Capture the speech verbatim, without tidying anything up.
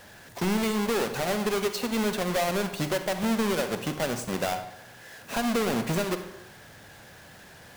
국민도 당원들에게 책임을 전가하는 비겁한 행동이라고 비판했습니다. 한동훈 비상대